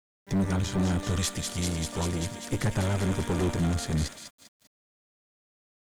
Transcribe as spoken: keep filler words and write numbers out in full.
Τη μεγάλη σε μια τουριστική πόλη ή καταλάβαινε το πολύ ούτε μνησίνη.